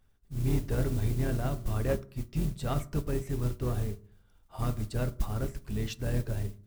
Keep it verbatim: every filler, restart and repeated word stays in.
मी दर महिन्याला भाड्यात किती जास्त पैसे भरतो आहे हा विचार फारच क्लेशदायक आहे.